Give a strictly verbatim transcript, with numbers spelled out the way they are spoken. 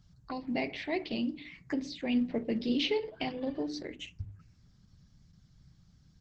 of backtracking, constraint propagation, and local search.